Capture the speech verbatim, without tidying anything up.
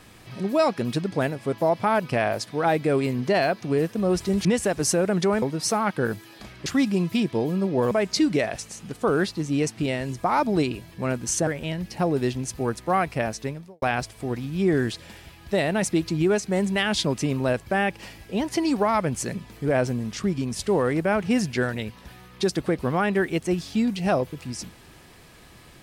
And welcome to the Planet Football Podcast, where I go in-depth with the most interesting. In this episode, I'm joined by the world of soccer. Intriguing people in the world by two guests. The first is E S P N's Bob Lee, one of the center and television sports broadcasting of the last forty years. Then I speak to U S men's national team left back Antonee Robinson, who has an intriguing story about his journey. Just a quick reminder, it's a huge help if you